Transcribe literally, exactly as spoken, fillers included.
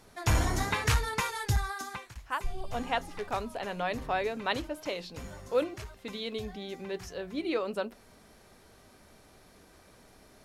Hallo und herzlich willkommen zu einer neuen Folge Manifestation. Und für diejenigen, die mit Video unseren